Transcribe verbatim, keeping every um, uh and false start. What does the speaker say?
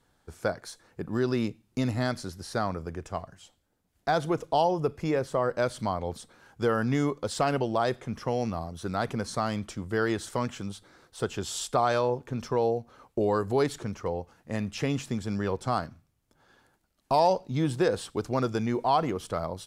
effects. It really enhances the sound of the guitars. As with all of the P S R S models, there are new assignable live control knobs, and I can assign to various functions such as style control or voice control and change things in real time. I'll use this with one of the new audio styles